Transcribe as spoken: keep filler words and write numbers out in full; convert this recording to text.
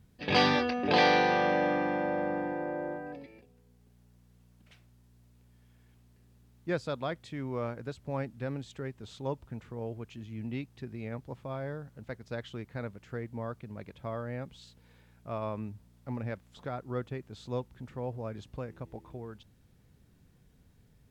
Yes, I'd like to, uh, at this point, demonstrate the slope control, which is unique to the amplifier. In fact, it's actually kind of a trademark in my guitar amps. Um, I'm going to have Scott rotate the slope control while I just play a couple chords.